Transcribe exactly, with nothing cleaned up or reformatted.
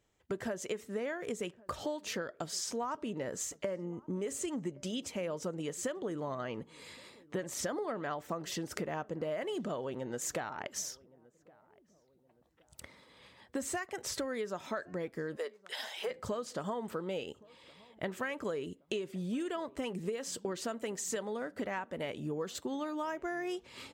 Because if there is a culture of sloppiness and missing the details on the assembly line, then similar malfunctions could happen to any Boeing in the skies. The second story is a heartbreaker that hit close to home for me. And frankly, if you don't think this or something similar could happen at your school or library,